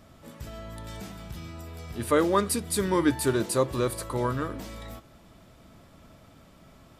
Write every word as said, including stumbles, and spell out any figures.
If I wanted to move it to the top left corner,